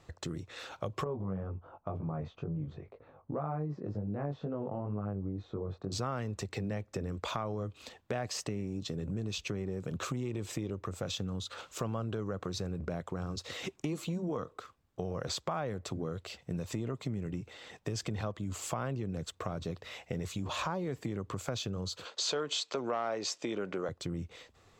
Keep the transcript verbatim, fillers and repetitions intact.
Factory, a program of Maestro Music. Rise is a national online resource designed to connect and empower backstage and administrative and creative theater professionals from underrepresented backgrounds. If you work or aspire to work in the theater community, this can help you find your next project. And if you hire theater professionals, search the Rise Theater Directory